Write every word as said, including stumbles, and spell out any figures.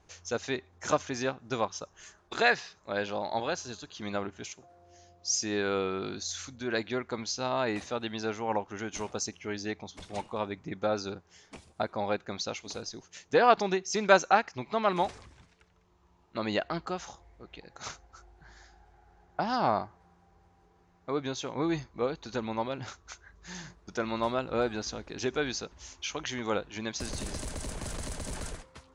Ça fait grave plaisir de voir ça. Bref, ouais, genre en vrai, c'est le truc qui m'énerve le plus, je trouve. C'est euh, se foutre de la gueule comme ça et faire des mises à jour alors que le jeu est toujours pas sécurisé, qu'on se retrouve encore avec des bases euh, hack en raid comme ça, je trouve ça assez ouf. D'ailleurs, attendez, c'est une base hack, donc normalement. Non, mais il y a un coffre. Ok, d'accord. Ah Ah ouais, bien sûr, oui, oui, bah ouais, totalement normal. Totalement normal, ouais, bien sûr, ok, j'avais pas vu ça. Je crois que j'ai vu, voilà, j'ai une M seize utilisée.